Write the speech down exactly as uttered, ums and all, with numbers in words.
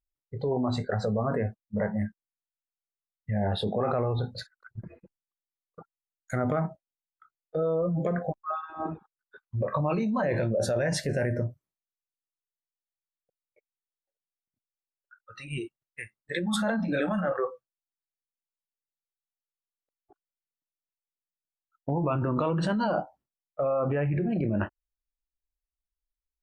itu masih kerasa banget ya beratnya. Ya syukurlah kalau kenapa Eh, empat koma lima ya kalau nggak salah ya sekitar itu. Oh, tinggi. Eh, dirimu sekarang tinggal di mana, bro? Oh, Bandung. Kalau di sana eh, biaya hidupnya gimana?